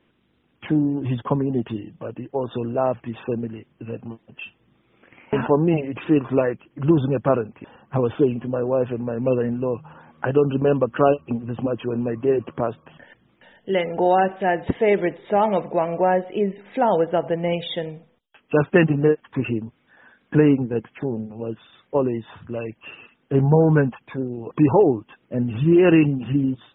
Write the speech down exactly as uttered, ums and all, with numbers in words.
to his community, but he also loved his family that much. And for me, it feels like losing a parent. I was saying to my wife and my mother-in-law, I don't remember crying this much when my dad passed. Len Goasa's favorite song of Gwangwa's is Flowers of the Nation. Just standing next to him, playing that tune was always like a moment to behold, and hearing his